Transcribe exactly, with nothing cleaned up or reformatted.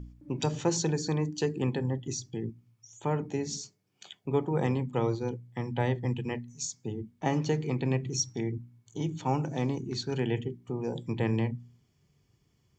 The first solution is check internet speed. For this, go to any browser and type internet speed and check internet speed. If found any issue related to the internet,